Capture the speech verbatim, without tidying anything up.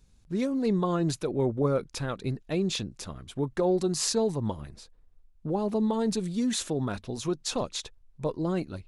The only mines that were worked out in ancient times were gold and silver mines, while the mines of useful metals were touched, but lightly.